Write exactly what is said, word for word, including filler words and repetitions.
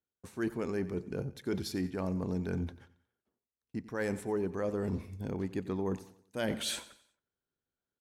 frequently, but uh, it's good to see John and Melinda, and keep praying for you, brother, and uh, we give the Lord thanks